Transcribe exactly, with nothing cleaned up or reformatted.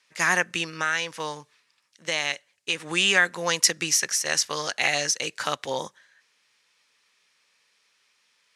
gotta be mindful that if we are going to be successful as a couple,